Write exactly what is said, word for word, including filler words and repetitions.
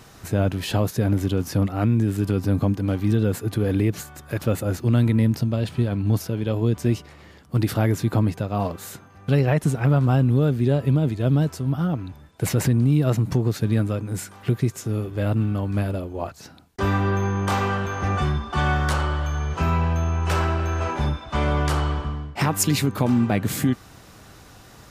Ja, du schaust dir eine Situation an, diese Situation kommt immer wieder, dass du erlebst etwas als unangenehm zum Beispiel, ein Muster wiederholt sich und die Frage ist, wie komme ich da raus? Vielleicht reicht es einfach mal nur wieder, immer wieder mal zu umarmen. Das, was wir nie aus dem Fokus verlieren sollten, ist glücklich zu werden, no matter what. Herzlich willkommen bei Gefühl.